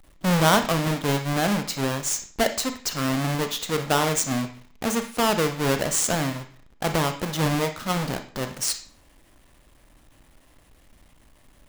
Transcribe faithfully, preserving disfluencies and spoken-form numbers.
He not only gave money to us, but took time in which to advise me, as a father would a son, about the general conduct of the school.